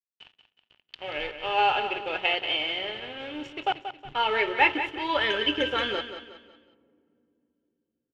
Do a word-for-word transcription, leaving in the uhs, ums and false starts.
Alright, uh, I'm gonna go ahead and skip up. Alright, we're back at school, and Liddy Kid's on the